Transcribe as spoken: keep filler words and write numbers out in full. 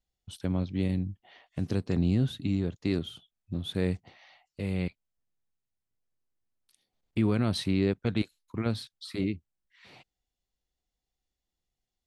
los temas bien entretenidos y divertidos. No sé, eh, y bueno, así de películas, sí.